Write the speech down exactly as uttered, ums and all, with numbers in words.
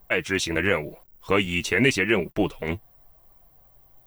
在执行的任务和以前那些任务不同。